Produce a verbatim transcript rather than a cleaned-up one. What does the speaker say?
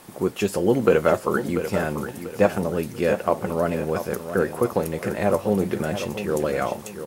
with just a little bit of effort, you can definitely get up and running with it very quickly, and it can add a whole new dimension to your layout.